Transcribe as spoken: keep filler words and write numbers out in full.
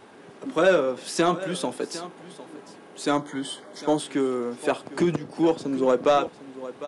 Après, euh, c'est un plus en fait. C'est un plus. Je pense que faire que du cours, ça nous aurait pas...